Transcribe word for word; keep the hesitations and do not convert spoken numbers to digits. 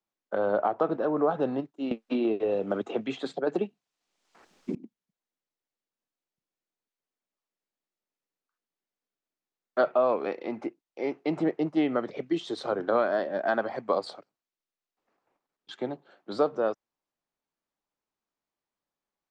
آه، اعتقد اول واحده ان انت ما بتحبيش تصحي بدري. اه آه، انت انت انت ما بتحبيش تسهري، اللي هو آه، انا بحب اسهر. مش كده بالظبط.